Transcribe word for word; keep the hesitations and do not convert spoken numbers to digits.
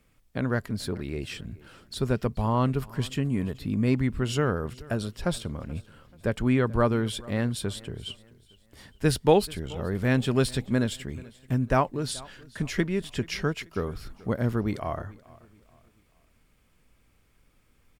and reconciliation, so that the bond of Christian unity may be preserved as a testimony that we are brothers and sisters. This bolsters our evangelistic ministry and doubtless contributes to church growth wherever we are.